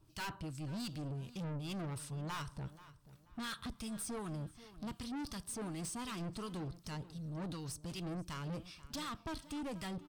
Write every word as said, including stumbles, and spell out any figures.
più vivibile e meno affollata. Ma attenzione, la prenotazione sarà introdotta in modo sperimentale già a partire dal